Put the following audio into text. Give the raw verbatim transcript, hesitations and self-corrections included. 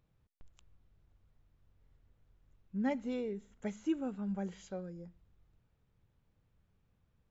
надеюсь спасибо вам большое